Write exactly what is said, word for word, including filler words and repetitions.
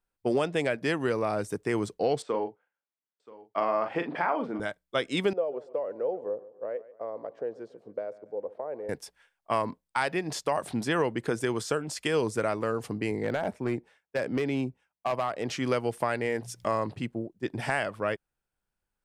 But one thing I did realize that there was also uh, hidden powers in that. Like, even though I was starting over, right, um, I transitioned from basketball to finance, um, I didn't start from zero because there were certain skills that I learned from being an athlete that many of our entry-level finance um, people didn't have, right?